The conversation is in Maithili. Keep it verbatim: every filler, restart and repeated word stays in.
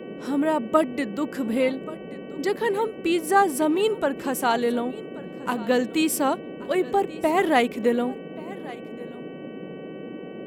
हमरा बड्ड दुख भेल जखन हम पिज्जा जमीन पर खसा लेलहुँ आ गलतीसँ ओहि पर पैर राखि देलहुँ।